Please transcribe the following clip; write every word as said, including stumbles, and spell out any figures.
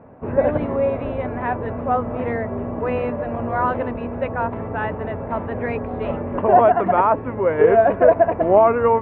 Really wavy and have the twelve meter waves, and when we're all going to be sick off the sides, and it's called the Drake Shake. What, the massive waves? Yeah. Water over